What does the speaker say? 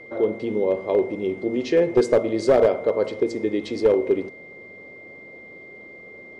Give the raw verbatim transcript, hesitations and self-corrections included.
continuă a opiniei publice, destabilizarea capacității de decizie a autorității.